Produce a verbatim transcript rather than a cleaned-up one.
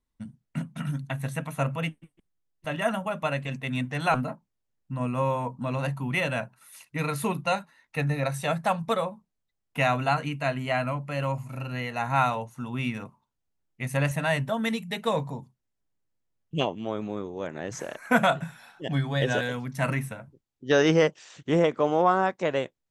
hacerse pasar por italiano, güey, para que el teniente Landa no lo, no lo descubriera. Y resulta que el desgraciado es tan pro que habla italiano, pero relajado, fluido. Esa es la escena de Dominic de Coco. No, muy, muy buena esa. Muy buena, Eso, me dio mucha risa. yo dije, yo dije, ¿cómo van a querer?